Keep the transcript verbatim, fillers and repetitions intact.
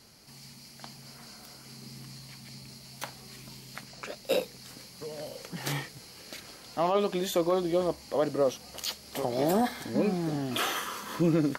Αν βάλει το κλειδί στο κόλλο του Γιώργου θα πάρει μπρος.